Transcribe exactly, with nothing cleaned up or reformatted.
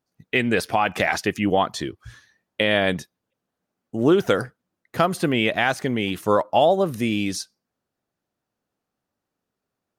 in this podcast if you want to. And Luther comes to me asking me for all of these